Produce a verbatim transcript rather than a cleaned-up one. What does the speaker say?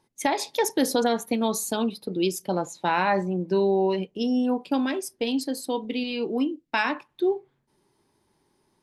Você acha que as pessoas elas têm noção de tudo isso que elas fazem, do e o que eu mais penso é sobre o impacto